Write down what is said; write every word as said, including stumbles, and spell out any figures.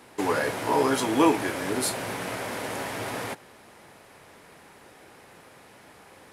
Away. Well, there's a little good news.